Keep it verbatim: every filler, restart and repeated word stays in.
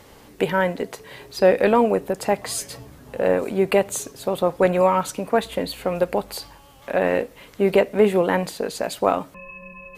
behind it. So along with the text, uh, you get sort of, when you are asking questions from the bot, uh, you get visual answers as well.